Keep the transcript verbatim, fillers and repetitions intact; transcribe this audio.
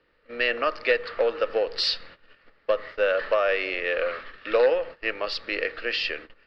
may not get all the votes, but uh, by uh, law, he must be a Christian.